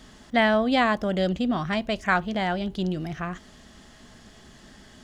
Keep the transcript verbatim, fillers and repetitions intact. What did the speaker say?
แล้วยาตัวเดิมที่หมอให้ไปคราวที่แล้วยังกินอยู่ไหมคะ